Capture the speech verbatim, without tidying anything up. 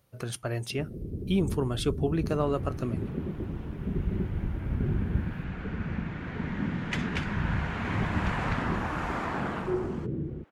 transparència i informació pública del Departament.